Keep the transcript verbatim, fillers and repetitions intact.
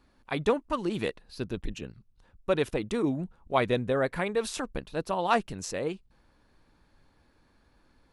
"I don't believe it," said the pigeon. "But if they do, why then they're a kind of serpent, that's all I can say."